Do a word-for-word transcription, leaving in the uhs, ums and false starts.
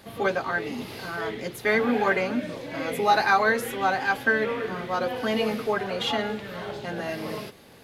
for the Army. Um, it's very rewarding. Uh, it's a lot of hours, a lot of effort, a lot of planning and coordination, and then